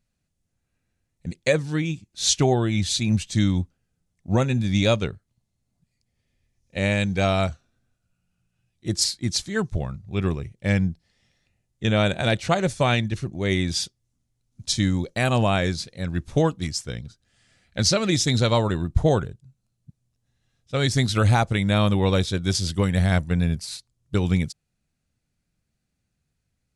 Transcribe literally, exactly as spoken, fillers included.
And every story seems to run into the other. And uh, it's it's fear porn, literally. And, you know, and, and I try to find different ways to analyze and report these things. And some of these things I've already reported. Some of these things that are happening now in the world, I said, this is going to happen, and it's building its